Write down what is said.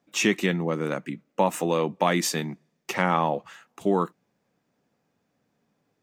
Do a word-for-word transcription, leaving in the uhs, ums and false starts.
chicken, whether that be buffalo, bison, cow, pork,